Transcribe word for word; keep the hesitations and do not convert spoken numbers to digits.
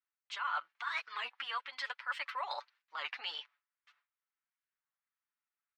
job, but might be open to the perfect role, like me.